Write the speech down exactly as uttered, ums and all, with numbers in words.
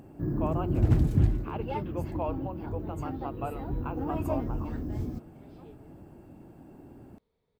کار نکرد. هر کی میگفت کار کن میگفتم من تنبلم، از من کار نکن.